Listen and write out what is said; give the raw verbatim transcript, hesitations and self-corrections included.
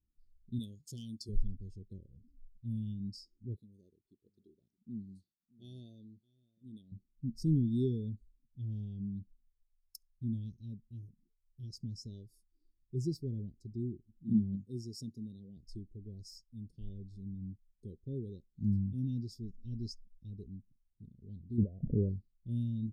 you know, trying to accomplish a goal and working with other people to do that. Mm. Um, you know, senior year, um, you know, I, I asked myself, is this what I want to do? You mm. know, is this something that I want to progress in college and then go pro with it? Mm. And I just, was, I just, I didn't, you know, want to do that. Yeah. And